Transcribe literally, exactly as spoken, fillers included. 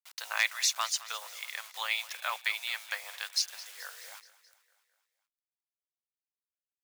denied responsibility and blamed Albanian bandits in the area.